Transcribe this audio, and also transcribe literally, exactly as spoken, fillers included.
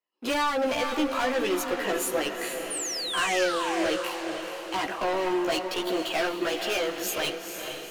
Yeah, I mean, I think part of it is because, like, I am, like, at home, like, taking care of my kids, like,